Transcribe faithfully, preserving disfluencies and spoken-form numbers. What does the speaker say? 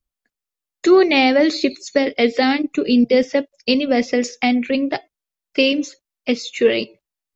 Two naval ships were assigned to intercept any vessels entering the Thames estuary.